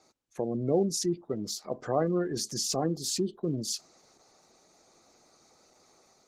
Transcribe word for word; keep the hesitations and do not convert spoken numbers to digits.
From a known sequence, a primer is designed to sequence